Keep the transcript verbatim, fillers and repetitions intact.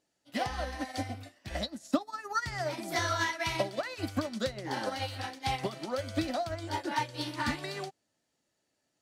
And so I ran. And so I ran. Away from there. Away from there. But right behind. But right behind. Me.